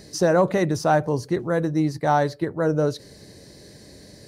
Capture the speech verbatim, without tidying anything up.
said, okay, disciples, get rid of these guys, get rid of those